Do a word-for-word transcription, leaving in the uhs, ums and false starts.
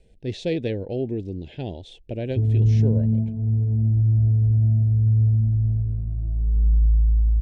They say they are older than the house, but I don't feel sure of it.